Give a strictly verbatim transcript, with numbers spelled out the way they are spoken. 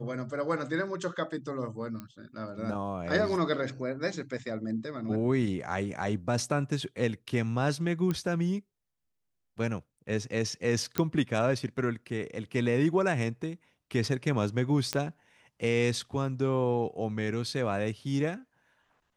Bueno, pero bueno, tiene muchos capítulos buenos, eh, la verdad. No, ¿Hay es... alguno que recuerdes especialmente, Manuel? Uy, hay, hay bastantes. El que más me gusta a mí, bueno, es, es, es complicado decir, pero el que, el que le digo a la gente que es el que más me gusta es cuando Homero se va de gira